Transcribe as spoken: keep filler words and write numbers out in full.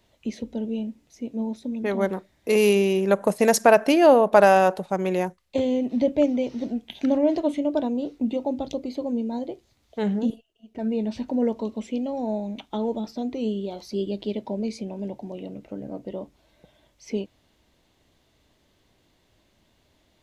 Y súper bien, sí, me gustó un Qué montón. bueno. ¿Y lo cocinas para ti o para tu familia? Eh, depende, normalmente cocino para mí, yo comparto piso con mi madre Ujú. y, y también, o sea, es como lo que cocino, hago bastante y así ella quiere comer y si no me lo como yo, no hay problema, pero sí.